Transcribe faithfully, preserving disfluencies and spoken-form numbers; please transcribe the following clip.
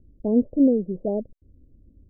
"Thanks to me," he said.